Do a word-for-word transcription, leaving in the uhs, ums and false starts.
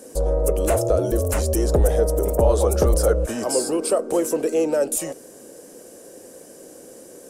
But the life that I live these days, got my head spitting bars on drill type beats. I'm a real trap boy from the A nine two.